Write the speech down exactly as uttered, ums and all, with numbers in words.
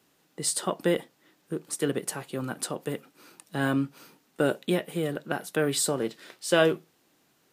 this top bit. Oops, still a bit tacky on that top bit. Um, but yeah, here, that's very solid. So